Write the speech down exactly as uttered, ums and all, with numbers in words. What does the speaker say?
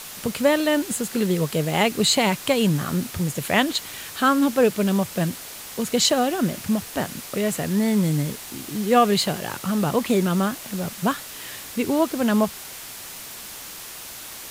På kvällen så skulle vi åka iväg och käka innan på mister French. Han hoppar upp på den här moppen och ska köra mig på moppen. Och jag säger nej, nej, nej, jag vill köra. Och han bara, okej okay, mamma. Jag bara, va? Vi åker på den här moppen.